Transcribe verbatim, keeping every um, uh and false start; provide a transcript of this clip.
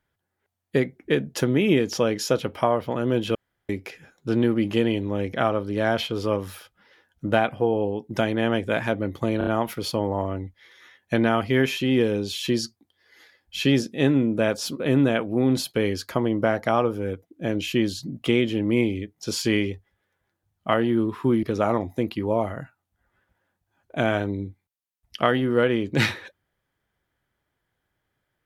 it, it to me, it's like such a powerful image of like the new beginning, like out of the ashes of that whole dynamic that had been playing out for so long. And now here she is, she's, she's in that, in that wound space, coming back out of it. And she's gauging me to see, are you who you, because I don't think you are. And are you ready?